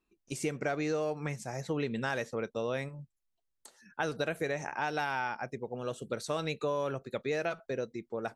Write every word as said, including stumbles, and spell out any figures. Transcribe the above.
y siempre ha habido mensajes subliminales, sobre todo en... Ah, tú te refieres a la, a tipo como los supersónicos, los picapiedra, pero tipo las